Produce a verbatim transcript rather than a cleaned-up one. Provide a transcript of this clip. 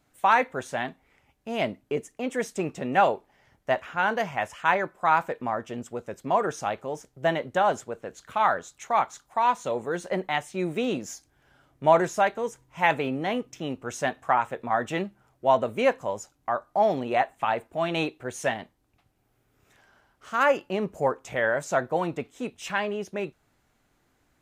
five percent, and it's interesting to note that Honda has higher profit margins with its motorcycles than it does with its cars, trucks, crossovers, and S U Vs. Motorcycles have a nineteen percent profit margin, while the vehicles are only at five point eight percent. High import tariffs are going to keep Chinese-made